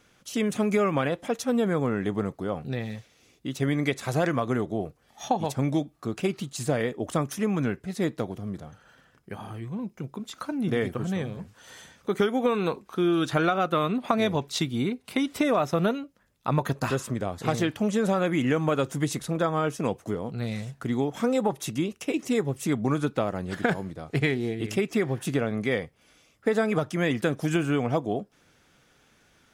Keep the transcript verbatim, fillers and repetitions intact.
취임 삼 개월 만에 팔천여 명을 내보냈고요. 네. 이 재미있는 게 자살을 막으려고 이 전국 그 케이티 지사의 옥상 출입문을 폐쇄했다고도 합니다. 야, 이건 좀 끔찍한 일이기도 네, 그렇죠. 하네요. 그 결국은 그 잘 나가던 황해 네. 법칙이 케이티에 와서는 안 먹혔다. 그렇습니다. 사실 네. 통신 산업이 일 년마다 두 배씩 성장할 수는 없고요. 네. 그리고 황해 법칙이 케이티의 법칙에 무너졌다라는 얘기가 나옵니다. 예, 예, 예. 이 케이티의 법칙이라는 게 회장이 바뀌면 일단 구조조정을 하고